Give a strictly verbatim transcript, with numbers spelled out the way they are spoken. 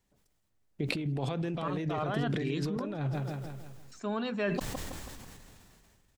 क्योंकि बहुत दिन हाँ पहले ही देखा तारा था यार जब रिलीज देख हुआ लो। ना। सोने से अच्छा